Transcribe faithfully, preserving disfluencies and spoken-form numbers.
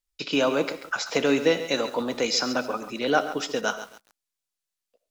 Txiki hauek asteroide edo kometa izandakoak direla uste da.